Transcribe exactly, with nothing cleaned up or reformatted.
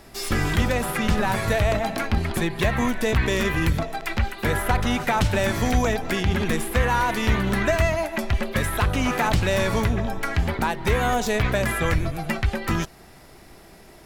Si vivez si la terre, c'est bien pour te vivre. Fais ça qui caple vous et puis laissez la vie rouler. Fais ça qui caple vous, pas déranger personne.